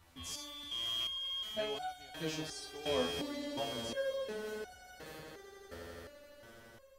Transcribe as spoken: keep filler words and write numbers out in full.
I will have the official score momentarily.